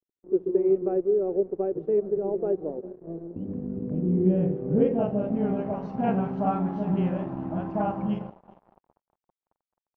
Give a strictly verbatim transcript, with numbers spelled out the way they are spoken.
Tussen de één rond de vijfenzeventig altijd wel. En u uh, weet dat natuurlijk als kenner, dames en heren, het gaat niet